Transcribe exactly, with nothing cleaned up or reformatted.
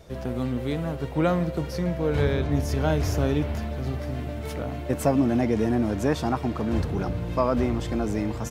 את הגאון מווילנה, וכולם מתקבצים פה ליצירה ישראלית כזאת נפלאה. הצבנו לנגד עינינו את זה שאנחנו מקבלים את כולם. ספרדים, אשכנזים,